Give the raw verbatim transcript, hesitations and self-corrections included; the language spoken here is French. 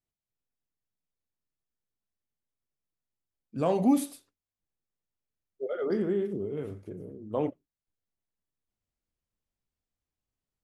Langouste? Ouais, oui, oui, oui, ok. Lang-